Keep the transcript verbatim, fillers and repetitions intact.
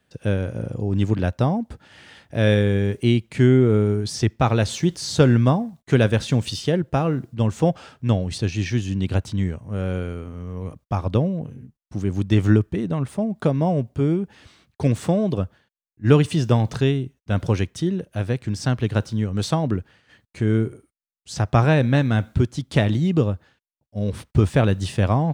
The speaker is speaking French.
euh, au niveau de la tempe euh, et que euh, c'est par la suite seulement que la version officielle parle, dans le fond, non, il s'agit juste d'une égratignure. Euh, pardon, pouvez-vous développer, dans le fond, comment on peut confondre l'orifice d'entrée d'un projectile avec une simple égratignure? Il me semble que ça paraît même un petit calibre, on peut faire la différence